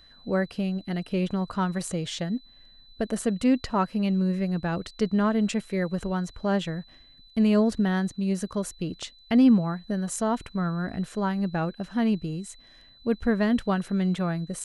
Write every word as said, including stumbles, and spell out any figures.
working, and occasional conversation, but the subdued talking and moving about did not interfere with one's pleasure in the old man's musical speech any more than the soft murmur and flying about of honeybees would prevent one from enjoying the